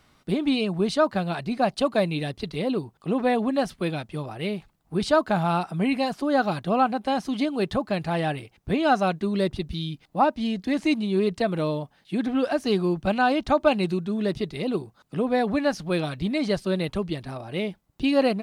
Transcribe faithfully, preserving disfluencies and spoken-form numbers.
ဘင်းဘီရင်ဝေလျှောက်ခံကအဓိကချုပ်ကိုင်နေတာဖြစ်တယ်လို့ Global Witness ပွဲကပြောပါတယ်ဝေလျှောက်ခံဟာအမေရိကန်အစိုးရကဒေါ်လာနှစ်သန်းစုချင်းငွေထုတ်ခံထားရတဲ့ဘိန်းရာဇာတူလည်းဖြစ်ပြီးဝါပြည်သွေးစည်းညီညွတ်ရေးတပ်မတော် ယူ ဒဘလျူ အက်စ် အေ ကိုဗဏ္ဍာရေးထောက်ပံ့နေသူတူလည်းဖြစ်တယ်လို့ Global Witness ပွဲကဒီနေ့ရက်စွဲနဲ့ထုတ်ပြန်ထားပါတယ်ပြီးခဲ့တဲ့